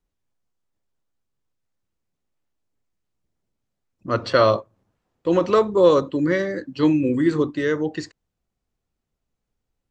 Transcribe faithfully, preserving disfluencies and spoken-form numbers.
अच्छा, तो मतलब अ, तुम्हें जो मूवीज होती है वो किस